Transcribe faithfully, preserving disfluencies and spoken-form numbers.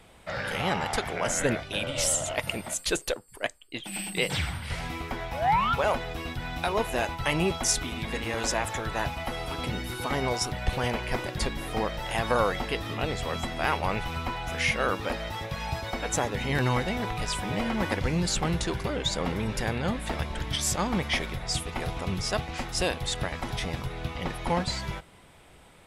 Damn, that took less than eighty seconds just to wreck his shit. Well, I love that. I need speedy videos after that fucking Finals of the Planet Cup that took forever. You get money's worth of that one, for sure, but that's neither here nor there, because for now, I gotta bring this one to a close. So in the meantime, though, if you liked what you saw, make sure you give this video a thumbs up, subscribe to the channel, and of course,